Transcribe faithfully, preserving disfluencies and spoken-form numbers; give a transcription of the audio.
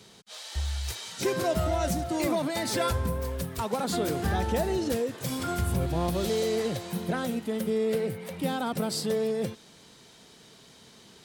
De propósito. Envolvência. Agora sou eu. Daquele jeito. Foi bom rolê pra entender que era pra ser